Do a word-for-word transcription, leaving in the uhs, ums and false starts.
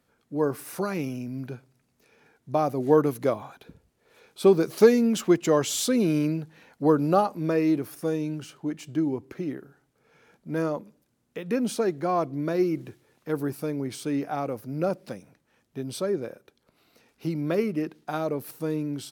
were framed by the Word of God, so that things which are seen were not made of things which do appear. Now, it didn't say God made everything we see out of nothing. It didn't say that. He made it out of things